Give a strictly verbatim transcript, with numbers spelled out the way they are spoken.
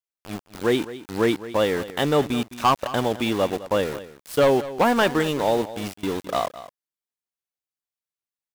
great, great players, M L B, top M L B level players. So why am I bringing all of these deals up?